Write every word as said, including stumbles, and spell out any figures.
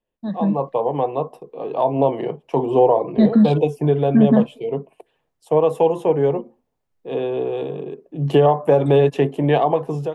Hı hı. Anlat babam anlat. Ay, Anlamıyor. Çok zor Hı anlıyor. hı. Ben de Hı sinirlenmeye hı. başlıyorum. Sonra soru soruyorum. Ee, cevap vermeye çekiniyor ama kızacak